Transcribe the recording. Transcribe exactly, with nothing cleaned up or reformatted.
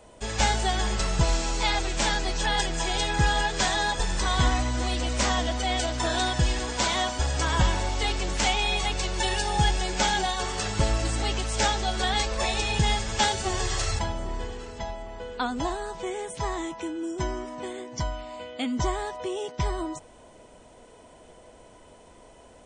Our love is like a movement, and I've become